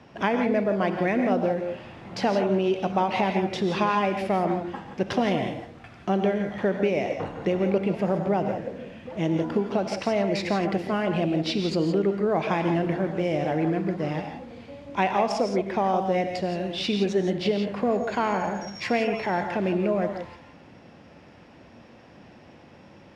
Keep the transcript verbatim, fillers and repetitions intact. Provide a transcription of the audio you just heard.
I remember my grandmother telling me about having to hide from the Klan under her bed. They were looking for her brother, and the Ku Klux Klan was trying to find him, and she was a little girl hiding under her bed. I remember that. I also recall that uh, she was in a Jim Crow car, train car coming north,